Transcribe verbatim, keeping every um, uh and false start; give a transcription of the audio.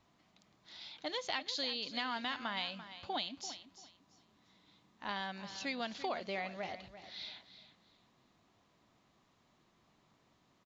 And this actually, now I'm at my point, um, three one four there in red.